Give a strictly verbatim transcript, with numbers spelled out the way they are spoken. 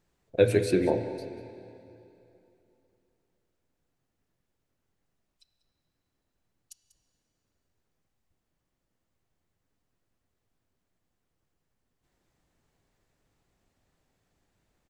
Effectivement.